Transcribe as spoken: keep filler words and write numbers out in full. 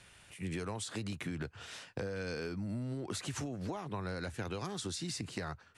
une violence ridicule. Euh, ce qu'il faut voir dans l'affaire de Reims aussi, c'est qu'il y a